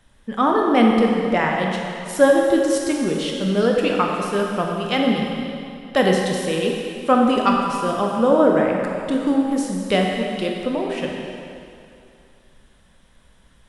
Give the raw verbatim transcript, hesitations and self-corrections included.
An ornamented badge serving to distinguish a military officer from the enemy, that is to say, from the officer of lower rank to whom his death would give promotion.